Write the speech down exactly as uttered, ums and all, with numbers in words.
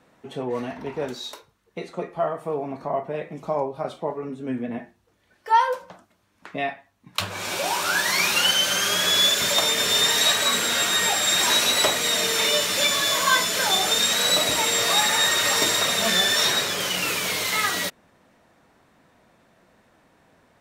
tool on it because it's quite powerful on the carpet and Cole has problems moving it. Go! Yeah.